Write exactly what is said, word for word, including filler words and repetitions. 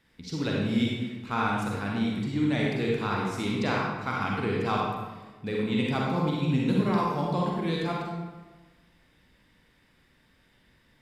ช่วงเวลานี้ทางสถานีวิทยุในเครือข่ายเสียงจากทหารเรือครับในวันนี้นะครับก็มีอีกหนึ่งเรื่องราวของกองทัพเรือครับ